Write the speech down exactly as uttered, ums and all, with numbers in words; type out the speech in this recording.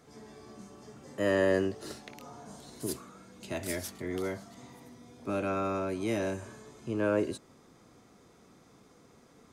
and ooh, cat hair everywhere. But uh, yeah, you know, it's